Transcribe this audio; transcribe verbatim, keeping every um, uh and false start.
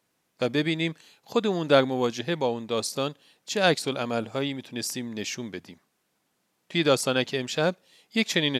و ببینیم خودمون در مواجهه با اون داستان چه عکس العمل‌هایی میتونستیم نشون بدیم. توی داستانک امشب یک چنین